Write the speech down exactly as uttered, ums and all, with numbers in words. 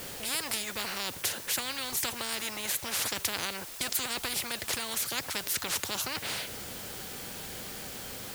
Gehen die überhaupt? Schauen wir uns doch mal die nächsten Schritte an. Hierzu habe ich mit Klaus Rackwitz gesprochen.